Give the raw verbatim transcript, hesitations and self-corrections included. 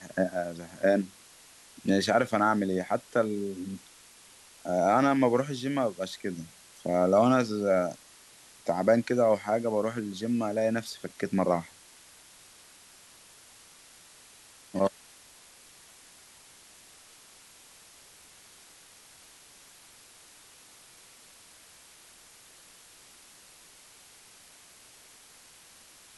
آآ زهقان، مش عارف أنا أعمل إيه، حتى ال آآ أنا أمّا باروح الgym ما بابقاش كده، فلو أنا ز تعبان كده أو حاجة باروح الgym ألاقي نفسي فكيت مرّة واحدة. آه.